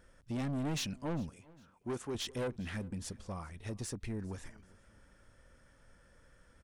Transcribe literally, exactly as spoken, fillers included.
The ammunition only, with which Ayrton had been supplied, had disappeared with him.